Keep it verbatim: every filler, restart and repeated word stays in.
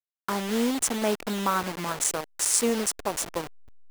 I mean to make a man of myself as soon as possible.